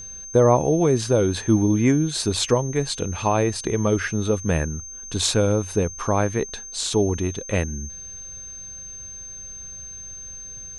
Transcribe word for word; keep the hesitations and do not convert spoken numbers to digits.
There are always those who will use the strongest and highest emotions of men to serve their private, sordid end.